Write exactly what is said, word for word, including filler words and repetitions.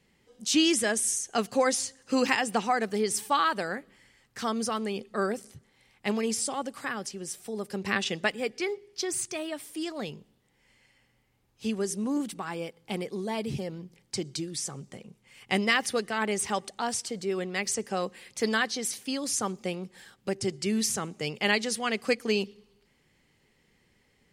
Jesus, of course, who has the heart of his Father, comes on the earth. And when he saw the crowds, he was full of compassion. But it didn't just stay a feeling. He was moved by it, and it led him to do something. And that's what God has helped us to do in Mexico, to not just feel something, but to do something. And I just want to quickly